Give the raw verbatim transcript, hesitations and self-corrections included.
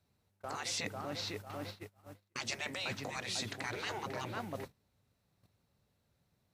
अजनबी को रिश्त करना मतलब